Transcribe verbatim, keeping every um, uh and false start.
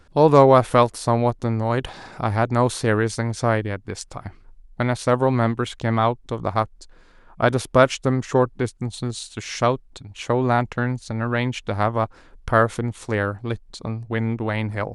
Although I felt somewhat annoyed, I had no serious anxiety at this time. When several members came out of the hut, I dispatched them short distances to shout and show lanterns and arranged to have a paraffin flare lit on Wind Vane Hill.